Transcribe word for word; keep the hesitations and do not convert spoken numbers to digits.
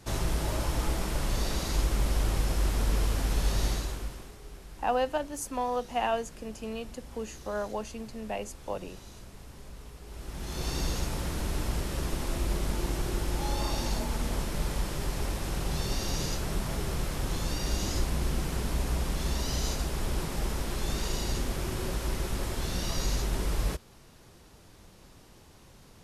However, the smaller powers continued to push for a Washington-based body.